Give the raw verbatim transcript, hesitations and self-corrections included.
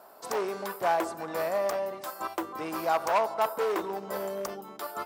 Tem muitas mulheres, dei a volta pelo mundo.